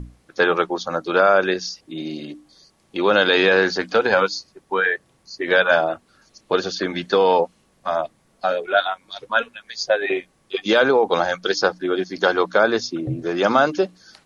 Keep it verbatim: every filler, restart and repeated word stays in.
Secretario de Recursos Naturales y, y bueno, la idea del sector es a ver si se puede llegar a, por eso se invitó a, a, hablar, a armar una mesa de, de diálogo con las empresas frigoríficas locales y de Diamante